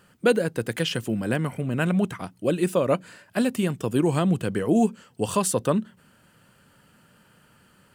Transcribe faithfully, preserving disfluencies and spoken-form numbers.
بدأت تتكشف ملامح من المتعة والإثارة التي ينتظرها متابعوه، وخاصة